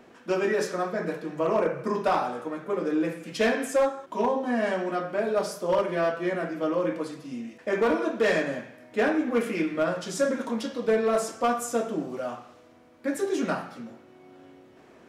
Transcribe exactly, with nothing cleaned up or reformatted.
dove riescono a venderti un valore brutale come quello dell'efficienza come una bella storia piena di valori positivi. E guardate bene che anche in quei film c'è sempre il concetto della spazzatura. Pensateci un attimo.